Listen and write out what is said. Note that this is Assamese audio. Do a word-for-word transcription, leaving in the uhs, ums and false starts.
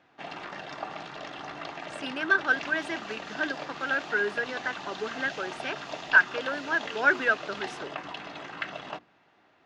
চিনেমা হলবোৰে যে বৃদ্ধ লোকসকলৰ প্ৰয়োজনীয়তাক অৱহেলা কৰিছে তাকে লৈ মই বৰ বিৰক্ত হৈছোঁ।